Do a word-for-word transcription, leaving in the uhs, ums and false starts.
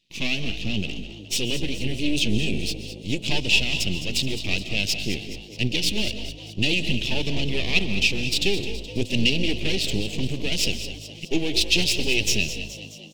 Crime or comedy, celebrity interviews or news, you call the shots on what's in your podcast queue. And guess what? Now you can call them on your auto insurance too, with the Name Your Price tool from Progressive. It works just the way it sounds.